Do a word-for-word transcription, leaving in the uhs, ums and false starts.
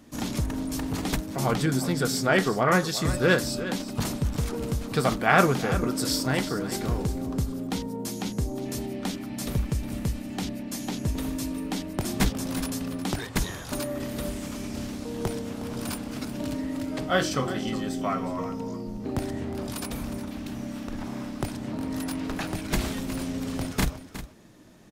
Oh, dude, this thing's a sniper. Why don't I just use this? Because I'm bad with it, but it's a sniper. Let's go. I just chose the easiest five on.